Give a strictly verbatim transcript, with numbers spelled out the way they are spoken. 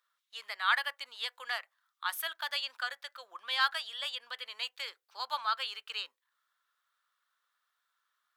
இந்த நாடகத்தின் இயக்குனர் அசல் கதையின் கருத்துக்கு உண்மையாக இல்லை என்பதை நினைத்து கோபமாக இருக்கிறேன்.